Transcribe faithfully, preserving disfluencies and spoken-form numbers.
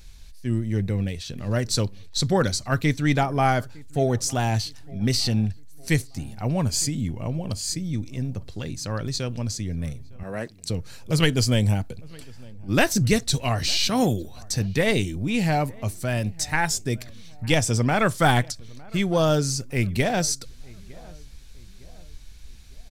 through your donation. All right. So support us. R K three dot live forward slash mission fifty. I want to see you. I want to see you in the place, or at least I want to see your name. All right. So let's make this thing happen. Let's get to our show today. We have a fantastic guest. As a matter of fact, he was a guest